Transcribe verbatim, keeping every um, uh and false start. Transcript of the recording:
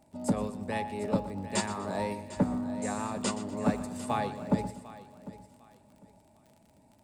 Toes and back it up and down, ayy. Y'all don't like to fight.